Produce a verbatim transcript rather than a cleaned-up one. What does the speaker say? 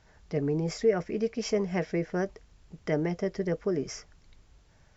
The Ministry of Education have referred the matter to the police